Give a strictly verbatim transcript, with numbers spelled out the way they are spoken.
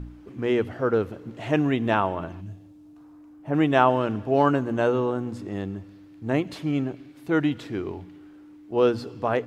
may have heard of Henry Nouwen. Henry Nouwen, born in the Netherlands in nineteen thirty-two, was by